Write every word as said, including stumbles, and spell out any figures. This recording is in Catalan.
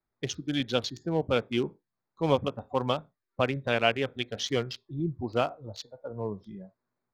és utilitzar el sistema operatiu com a plataforma per integrar-hi aplicacions i imposar la seva tecnologia.